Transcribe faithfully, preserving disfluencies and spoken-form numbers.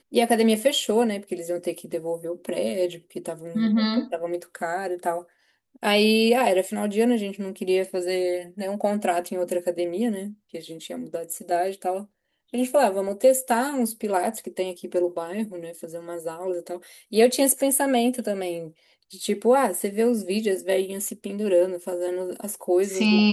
E a academia fechou, né? Porque eles iam ter que devolver o prédio, porque tava, um- Uhum. tava muito caro e tal. Aí, ah, era final de ano, a gente não queria fazer nenhum contrato em outra academia, né? Que a gente ia mudar de cidade e tal. A gente falou, ah, vamos testar uns pilates que tem aqui pelo bairro, né? Fazer umas aulas e tal. E eu tinha esse pensamento também, de tipo, ah, você vê os vídeos, as velhinhas se pendurando, fazendo as coisas lá. Sim,